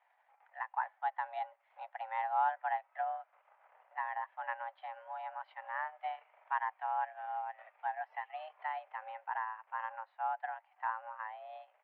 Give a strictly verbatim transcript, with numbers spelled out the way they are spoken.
la cual fue también mi primer gol por el club. La verdad fue una noche muy emocionante para todo el, el pueblo cerrista y también para, para nosotros que estábamos ahí.